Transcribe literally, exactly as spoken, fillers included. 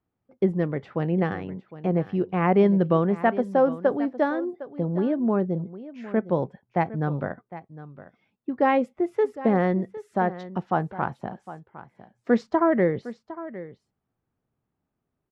is number twenty-nine. And if you add in the bonus episodes that we've done, then we have more than tripled that number. You guys, this has been such a fun process. For starters,